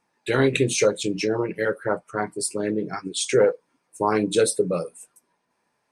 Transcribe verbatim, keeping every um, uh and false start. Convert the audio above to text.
During construction, German aircraft practiced landing on the strip, flying just above.